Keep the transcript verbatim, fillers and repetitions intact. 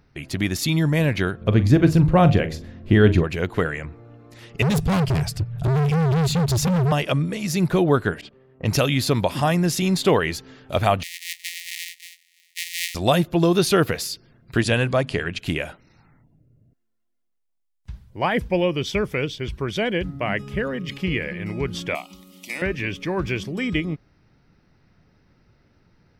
to be the Senior Manager of Exhibits and Projects here at Georgia Aquarium. In this podcast, I'm going to introduce you to some of my amazing coworkers and tell you some behind-the-scenes stories of how life below the surface, presented by Carriage Kia. Life Below the Surface is presented by Carriage Kia in Woodstock. Carriage is Georgia's leading